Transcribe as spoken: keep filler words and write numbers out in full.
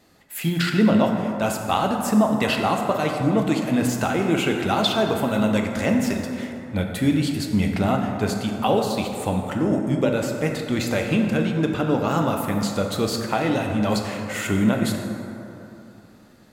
Viel schlimmer noch, das Badezimmer und der Schlafbereich nur noch durch eine stylische Glasscheibe voneinander getrennt sind. Natürlich ist mir klar, dass die Aussicht vom Klo über das Bett durchs dahinterliegende Panoramafenster zur Skyline hinaus schöner ist